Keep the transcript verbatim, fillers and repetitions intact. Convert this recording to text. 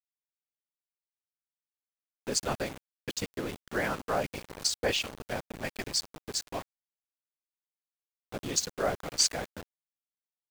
There's nothing particularly groundbreaking or special about the mechanism of this clock. I've used a broke on a skateboard.